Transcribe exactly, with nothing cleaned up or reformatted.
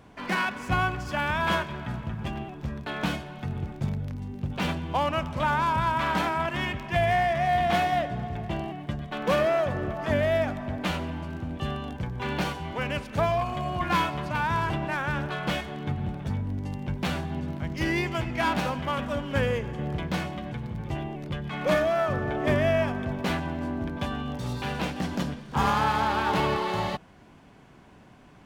Got sunshine on a cloudy day. Oh, yeah. When it's cold outside now, I even got the month of May. Oh, yeah. I